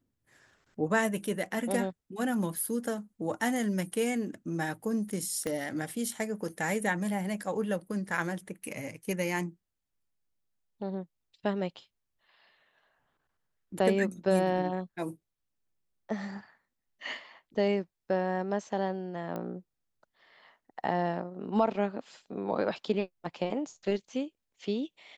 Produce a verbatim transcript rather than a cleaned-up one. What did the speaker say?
وبعد كده ارجع مهم. وانا مبسوطة، وانا المكان ما كنتش ما فيش حاجة كنت عايزة اعملها هناك، اقول لو كنت عملت ك- كده يعني. مهم. فهماكي. بتبقى طيب جميلة آه، أوي. طيب آه، مثلا آم، آه، مرة ف- احكي لي مكان سافرتي فيه